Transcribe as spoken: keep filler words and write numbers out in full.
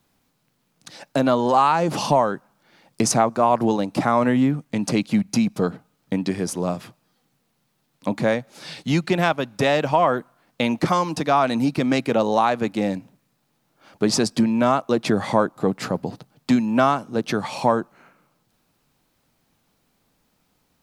An alive heart is how God will encounter you and take you deeper into his love. Okay? You can have a dead heart and come to God and he can make it alive again. But he says, do not let your heart grow troubled. Do not let your heart